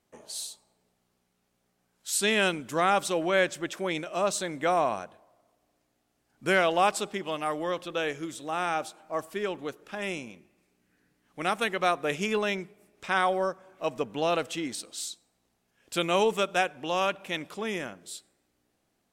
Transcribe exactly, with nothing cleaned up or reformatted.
Sin drives a wedge between us and God. There are lots of people in our world today whose lives are filled with pain. When I think about the healing power of the blood of Jesus, to know that that blood can cleanse,